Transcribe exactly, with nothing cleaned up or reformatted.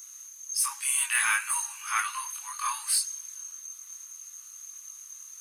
So being that I knew how to look for ghosts,